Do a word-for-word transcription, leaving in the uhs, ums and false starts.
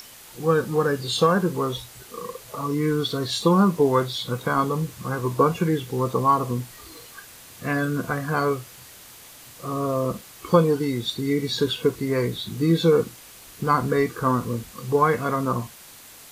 what what I decided was uh, I'll use, I still have boards, I found them, I have a bunch of these boards, a lot of them, and I have uh, plenty of these, the eighty-six fifty A's. These are not made currently. Why? I don't know.